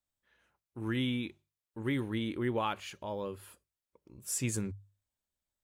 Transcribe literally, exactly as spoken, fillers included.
re re re rewatch all of season